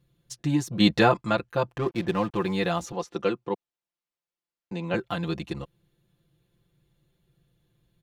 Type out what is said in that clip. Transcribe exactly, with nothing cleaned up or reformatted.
T S beta, mercapto ethanol തുടങ്ങിയ രാസവസ്തുക്കൾ നിങ്ങൾ അനുവദിക്കുന്നു.